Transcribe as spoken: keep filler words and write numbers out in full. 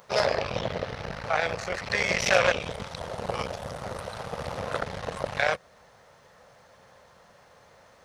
I am fifty-seven.